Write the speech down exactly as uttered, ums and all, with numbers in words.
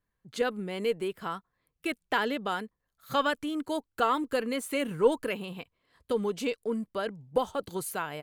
جب میں نے دیکھا کہ طالبان خواتین کو کام کرنے سے روک رہے ہیں تو مجھے ان پر بہت غصہ آیا۔